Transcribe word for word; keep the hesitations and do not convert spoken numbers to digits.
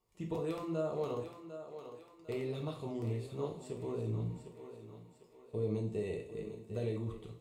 Tipos de onda, bueno, eh, las más comunes, ¿no? Se pueden, obviamente, eh, dar el gusto.